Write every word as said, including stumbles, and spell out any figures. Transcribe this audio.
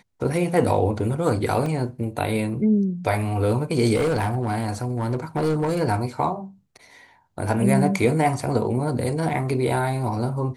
tôi thấy thái độ của tụi nó rất là dở nha, tại Ừ. toàn lựa mấy cái dễ dễ làm không mà, xong rồi nó bắt mấy đứa mới làm cái khó, mà thành Ừ. ra nó kiểu nó ăn sản lượng á, để nó ăn ca pê i hoặc là hơn.